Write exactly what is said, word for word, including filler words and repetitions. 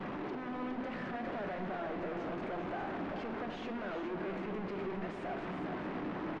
Mae nhw'n dechrau chwarae'n dda i ddod o'r gyda. Felly'r cwestiwn mawr yw beth fydd yn digwydd nesaf.